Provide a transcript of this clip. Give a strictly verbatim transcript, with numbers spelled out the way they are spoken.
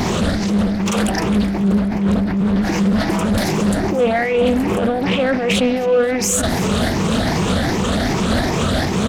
Very little hairbrush of yours.